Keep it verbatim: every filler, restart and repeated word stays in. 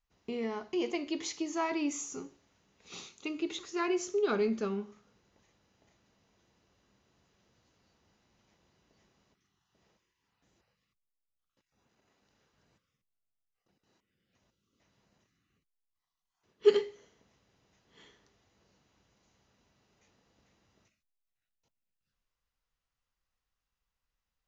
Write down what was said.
Yeah. E eu tenho que ir pesquisar isso. Tenho que ir pesquisar isso melhor, então.